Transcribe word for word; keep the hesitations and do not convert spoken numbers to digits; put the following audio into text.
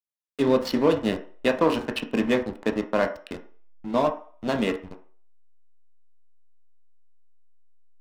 И вот сегодня я тоже хочу прибегнуть к этой практике, но намеренно.